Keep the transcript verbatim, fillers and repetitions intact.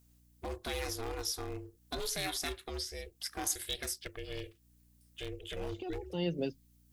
montanhas zonas são... Eu não sei ao certo como se classifica esse tipo de... de, de... Eu acho que é montanhas mesmo.